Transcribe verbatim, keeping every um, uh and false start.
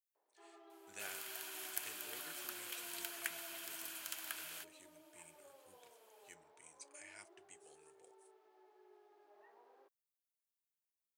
that in order for me to be connected with another human being or a group of human beings, I have to be vulnerable.